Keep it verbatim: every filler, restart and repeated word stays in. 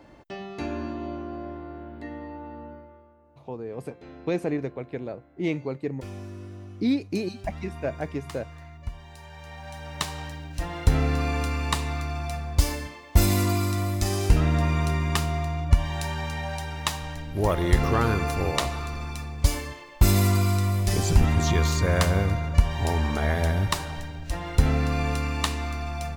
Joder, o sea, puede salir de cualquier lado y en cualquier momento. Y, y aquí está, aquí está. What are you crying for? Is it because you're sad or mad?